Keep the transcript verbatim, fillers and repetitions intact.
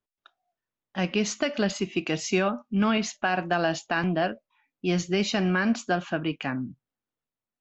Aquesta classificació no és part de l'estàndard i es deixa en mans del fabricant.